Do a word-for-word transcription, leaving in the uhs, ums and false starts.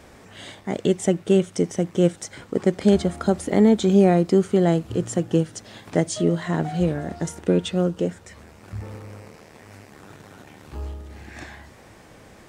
Uh, it's a gift. It's a gift. With the Page of Cups energy here, I do feel like it's a gift that you have here, a spiritual gift.